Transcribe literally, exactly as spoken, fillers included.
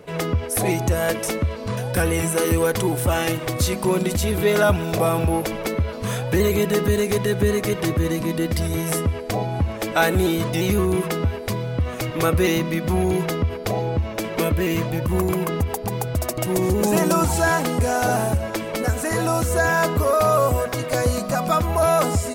Sweetheart, kaleza you are too fine. Chikondi chivela mbambo. Beregede, beregede, beregede, beregede tease. I need you, my baby boo, my baby boo, boo. Zelo zanga, na zelo zako, tika ika pamosi.